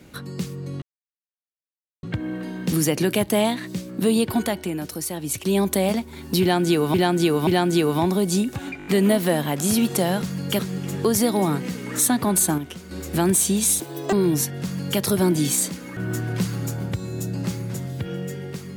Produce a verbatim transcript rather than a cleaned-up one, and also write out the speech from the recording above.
Vous êtes locataire ? Veuillez contacter notre service clientèle du lundi au, lundi au, lundi au vendredi de neuf heures à dix-huit heures au zéro un cinquante-cinq vingt-six onze quatre-vingt-dix.